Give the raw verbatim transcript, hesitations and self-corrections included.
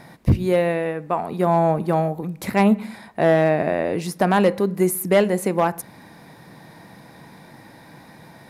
Puis, euh, bon, ils ont, ils ont craint euh, justement le taux de décibels de ces voitures.